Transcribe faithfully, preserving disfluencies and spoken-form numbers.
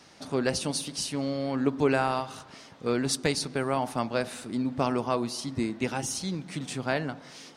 Entre la science-fiction, le polar, euh, le space opera, enfin bref, il nous parlera aussi des, des racines culturelles